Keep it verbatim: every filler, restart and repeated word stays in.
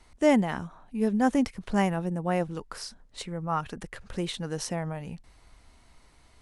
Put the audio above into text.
"There now, you have nothing to complain of in the way of looks," she remarked at the completion of the ceremony.